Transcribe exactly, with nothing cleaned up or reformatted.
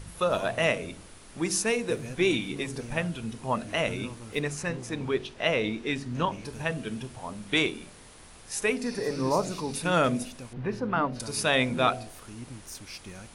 For A, we say that B is dependent upon A in a sense in which A is not dependent upon B. Stated in logical terms, this amounts to saying that